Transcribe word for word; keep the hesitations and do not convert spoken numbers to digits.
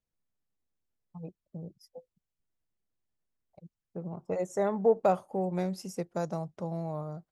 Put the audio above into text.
Oui, oui, c'est exactement. C'est c'est un beau parcours, même si c'est pas dans ton, euh,